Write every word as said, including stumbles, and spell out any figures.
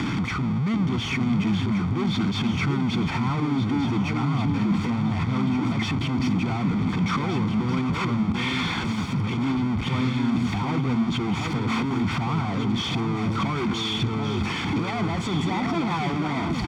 tremendous changes in your business in terms of how you do the job and, and how you execute the job and the control of going from maybe playing albums or forty-fives to cards. Uh, yeah, that's exactly how it went.